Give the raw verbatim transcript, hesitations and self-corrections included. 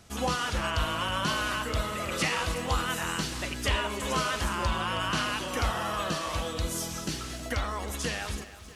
Wanna, they just wanna, they just wanna. Girls, girls just